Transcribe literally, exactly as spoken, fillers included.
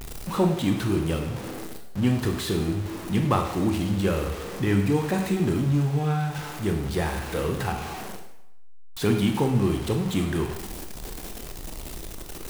không chịu thừa nhận. Nhưng thực sự, những bà cụ hiện giờ đều do các thiếu nữ như Hoa dần già trở thành. Sở dĩ con người chống chịu được